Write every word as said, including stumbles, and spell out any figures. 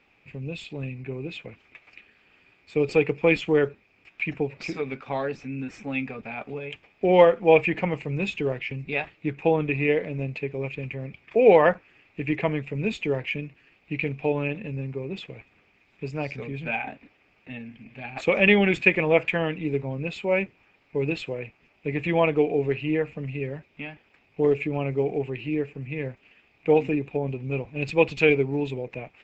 from this lane go this way. So it's like a place where people... So the cars in this lane go that way? Or, well, if you're coming from this direction, yeah, you pull into here and then take a left-hand turn. Or, if you're coming from this direction, you can pull in and then go this way. Isn't that confusing? So that and that. So anyone who's taking a left turn, either going this way or this way. Like if you want to go over here from here, yeah, or if you want to go over here from here, both of you pull into the middle. And it's about to tell you the rules about that.